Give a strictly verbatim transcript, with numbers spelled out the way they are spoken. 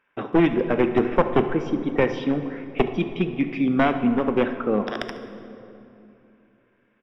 Rude avec de fortes précipitations est typique du climat du Nord-Vercors.